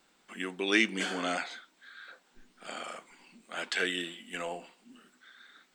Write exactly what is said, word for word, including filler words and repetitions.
You'll believe me when I uh, I tell you, you know,